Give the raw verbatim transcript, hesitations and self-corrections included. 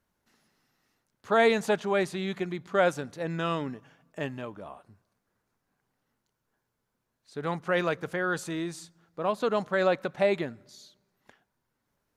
Pray in such a way so you can be present and known and know God. So don't pray like the Pharisees, but also don't pray like the pagans.